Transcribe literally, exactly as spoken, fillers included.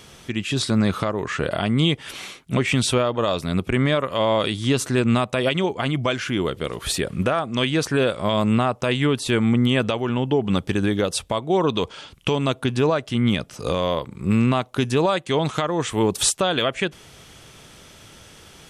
перечисленные хорошие, они очень своеобразные. Например, если на Тойоте... Они, они большие, во-первых, все, да, но если на Тойоте мне довольно удобно передвигаться по городу, то на Кадиллаке нет. На Кадиллаке он хорош, вы вот встали, вообще...